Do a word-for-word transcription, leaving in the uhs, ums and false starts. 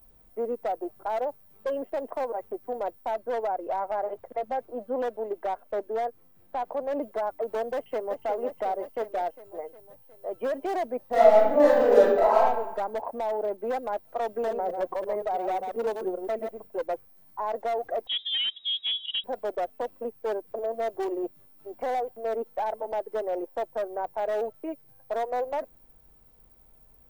ძირითადი წყარო და იმ შემთხვევაში თუ მათ საძოვარი აღარ ექნებათ, იძულებული გახდებიან საქონელი გაყიდონ და შემოსავლის გარეშე დასვენ. ჯერჯერობით გამოხმაურებია მათ პრობლემაზე კომენტარი ადგილობრივ ხელისუფლებას არ გაუკეთებოდა სოფლის წმენებული თელავის მერის წარმომადგენელი სოფელ ნაფარეუსი, რომელმაც